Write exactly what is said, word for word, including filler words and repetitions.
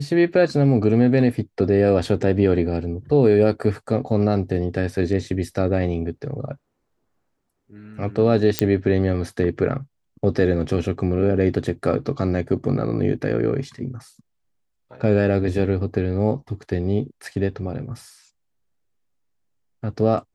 シーシービー プラチナもグルメベネフィットで要は招待日和があるのと、予約不可困難点に対する ジェイシービー スターダイニングっていうのがある。うーあとは ん。ジェイシービー プレミアムステイプラン。ホテルの朝食無料やレイトチェックアウト、館内クーポンなどの優待を用意しています。はい。海外ラグジュアルホテルの特典に月で泊まれます。あとは、